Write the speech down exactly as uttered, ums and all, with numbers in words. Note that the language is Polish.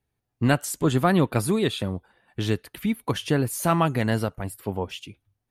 Nadspodziewanie okazuje się, że tkwi w Kościele sama geneza państwowości